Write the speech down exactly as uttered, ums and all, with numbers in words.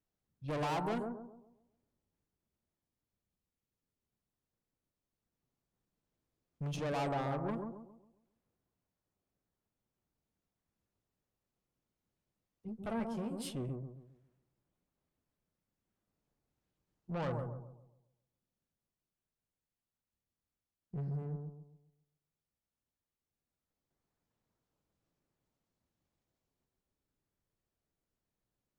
Gelada. Muito gelada a água. Tem praia quente? Morna. Uhum.